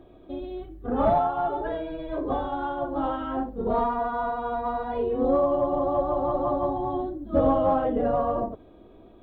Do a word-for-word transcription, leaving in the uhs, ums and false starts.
І пролила свою долю.